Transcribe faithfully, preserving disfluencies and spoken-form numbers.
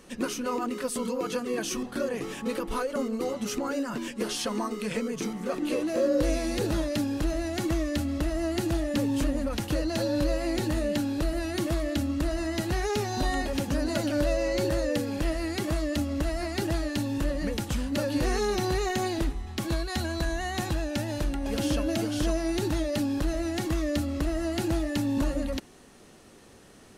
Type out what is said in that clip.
Naşunanika sodu acane ya şukare Nika payron no düşmayna Yaşamange heme cüvla kele Cüvla kele